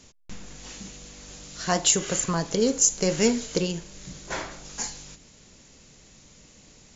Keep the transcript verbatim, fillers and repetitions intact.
хочу посмотреть тв три